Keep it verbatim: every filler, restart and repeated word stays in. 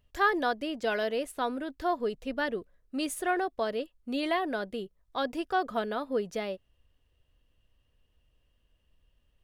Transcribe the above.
ମୁଥା ନଦୀ ଜଳରେ ସମୃଦ୍ଧ ହୋଇଥିବାରୁ ମିଶ୍ରଣ ପରେ ନୀଳା ନଦୀ ଅଧିକ ଘନ ହୋଇଯାଏ ।